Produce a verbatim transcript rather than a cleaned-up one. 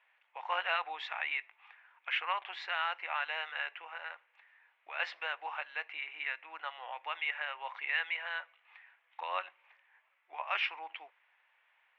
وقال أبو سعيد: أشراط الساعة علاماتها وأسبابها التي هي دون معظمها وقيامها. قال: وأشرط